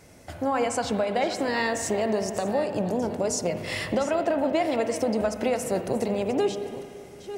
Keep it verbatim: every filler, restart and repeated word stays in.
Ну, а я, Саша Байдачная, следую за тобой, иду на твой свет. Доброе утро, губерния. В этой студии вас приветствует утренний ведущий.